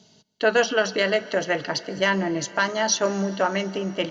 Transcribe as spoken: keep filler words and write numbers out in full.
Todos los dialectos del castellano en España son mutuamente inteligibles.